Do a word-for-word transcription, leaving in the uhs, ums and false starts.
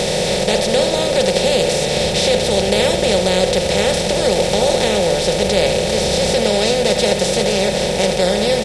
That's no longer the case. Ships will now be allowed to pass through all hours of the day. It's just annoying that you have to sit here and burn your